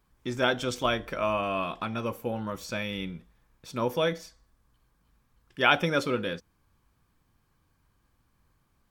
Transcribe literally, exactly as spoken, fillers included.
Is that just like uh, another form of saying snowflakes? Yeah, I think that's what it is.